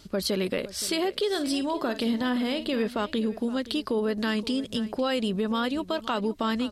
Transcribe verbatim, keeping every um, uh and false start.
पर चले गए। सेहत की तंजीमों का कहना है कि वफाकी हुकूमत की कोविड नाइन्टीन इंक्वायरी बीमारियों पर काबू पाने